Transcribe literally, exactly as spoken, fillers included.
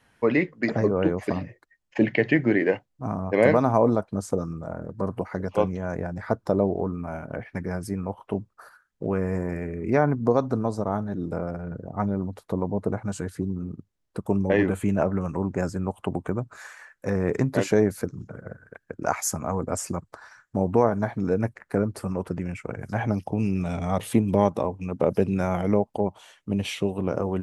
وليك ايوه ايوه بيحطوك في ال... فاهم. في الكاتيجوري ده. آه طب تمام. انا هقول لك مثلا آه، برضو حاجة اتفضل. تانية، يعني حتى لو قلنا احنا جاهزين نخطب، ويعني بغض النظر عن ال- آه، عن المتطلبات اللي احنا شايفين تكون موجودة ايوه. فينا قبل ما نقول جاهزين نخطب وكده، آه، انت حلو. شايف ال- آه، الاحسن او الاسلم موضوع ان احنا، لانك اتكلمت في النقطه دي من شويه، ان احنا نكون آه، عارفين بعض او نبقى بينا علاقه من الشغل او